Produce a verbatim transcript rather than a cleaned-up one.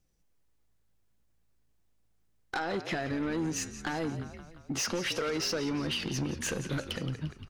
Ai, cara, mas... Ai, desconstrói isso aí, o machismo, etcétera. Aquela...